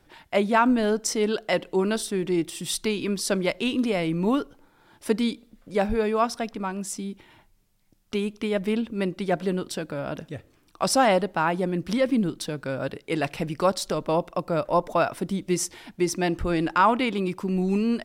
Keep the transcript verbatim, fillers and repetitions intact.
Er jeg med til at understøtte et system, som jeg egentlig er imod? Fordi jeg hører jo også rigtig mange sige, det er ikke det, jeg vil, men det, jeg bliver nødt til at gøre det. Ja. Og så er det bare, jamen bliver vi nødt til at gøre det? Eller kan vi godt stoppe op og gøre oprør? Fordi hvis, hvis man på en afdeling i kommunen